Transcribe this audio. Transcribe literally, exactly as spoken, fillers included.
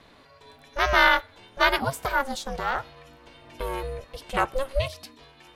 Mama, war der Osterhase schon da? Ähm, ich glaube noch nicht.